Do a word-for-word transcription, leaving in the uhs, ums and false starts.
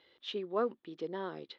She won't be denied.